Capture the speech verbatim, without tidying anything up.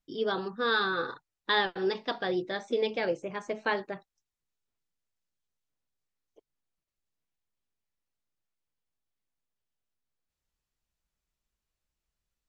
y vamos a, a dar una escapadita al cine que a veces hace falta.